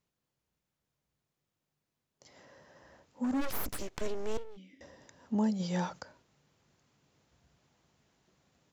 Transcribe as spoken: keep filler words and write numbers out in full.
уральские пельмени маньяк